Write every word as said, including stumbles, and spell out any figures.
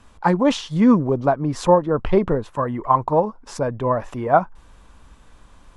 "I wish you would let me sort your papers for you, Uncle," said Dorothea.